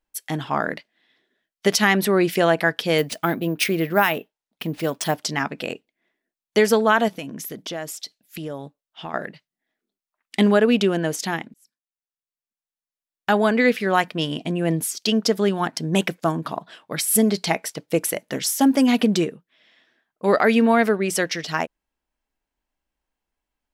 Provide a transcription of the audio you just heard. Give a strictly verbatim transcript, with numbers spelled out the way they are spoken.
and hard. The times where we feel like our kids aren't being treated right can feel tough to navigate. There's a lot of things that just feel hard. And what do we do in those times? I wonder if you're like me and you instinctively want to make a phone call or send a text to fix it. There's something I can do. Or are you more of a researcher type?